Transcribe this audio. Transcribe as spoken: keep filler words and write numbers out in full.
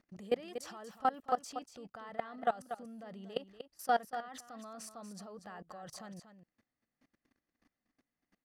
धेरै छलफलपछि तुकाराम र सुन्दरीले सरकारसँग सम्झौता गर्छन्।